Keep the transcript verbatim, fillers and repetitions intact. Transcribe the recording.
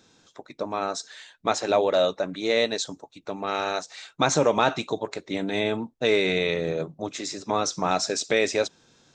un poquito más, más elaborado también, es un poquito más, más aromático porque tiene eh, muchísimas más especias.